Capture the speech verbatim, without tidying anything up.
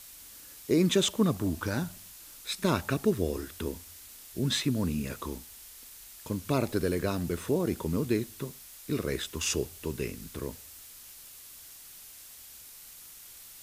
e in ciascuna buca sta capovolto un simoniaco, con parte delle gambe fuori, come ho detto, il resto sotto dentro.